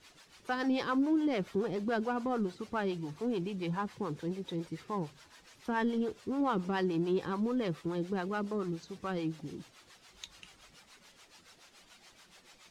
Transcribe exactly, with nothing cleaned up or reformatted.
Ta ni amúlẹ̀ fún ẹgbẹ́ agbábọ́ọ̀lù Super Eagles fún ìdíje AFCON twenty twenty-four? Sally Nwabali ni amúlẹ̀ fún ẹgbẹ́ agbábọ́ọ̀lù Super Eagles.